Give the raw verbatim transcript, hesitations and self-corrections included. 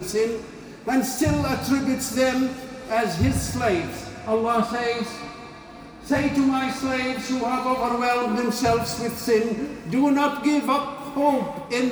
sin and still attributes them as his slaves. Allah says, "Say to my slaves who have overwhelmed themselves with sin, do not give up hope in